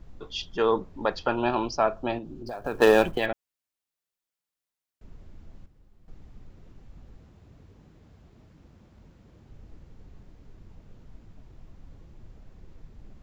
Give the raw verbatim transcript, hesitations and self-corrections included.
कुछ जो बचपन में हम साथ में जाते थे और किया